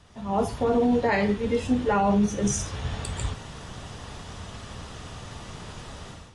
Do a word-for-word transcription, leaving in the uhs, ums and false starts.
Herausforderung deines jüdischen Glaubens ist.